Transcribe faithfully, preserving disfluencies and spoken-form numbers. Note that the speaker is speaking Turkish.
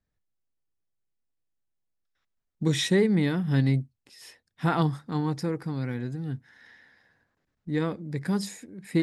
Bu şey mi ya? Hani ha am- amatör kamerayla değil mi? Ya birkaç f-